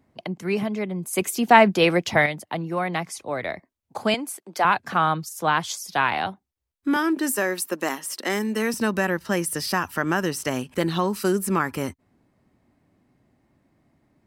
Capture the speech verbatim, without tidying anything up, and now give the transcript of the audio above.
and three sixty-five day returns on your next order. Quince.com slash style. Mom deserves the best, and there's no better place to shop for Mother's Day than Whole Foods Market.